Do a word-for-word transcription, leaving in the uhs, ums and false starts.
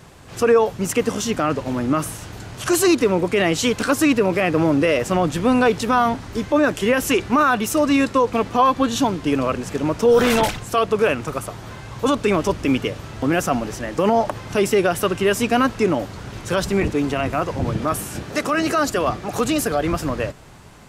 それを見つけてほしいかなと思います。低すぎても動けないし高すぎても動けないと思うんで、その自分が一番一歩目を切れやすい、まあ理想で言うとこのパワーポジションっていうのがあるんですけども、盗塁のスタートぐらいの高さをちょっと今取ってみて、皆さんもですねどの体勢がスタート切れやすいかなっていうのを探してみるといいんじゃないかなと思います。でこれに関してはもう個人差がありますので、